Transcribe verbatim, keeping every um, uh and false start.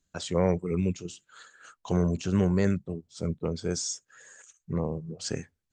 fueron muchos, como muchos momentos, entonces, no, no sé.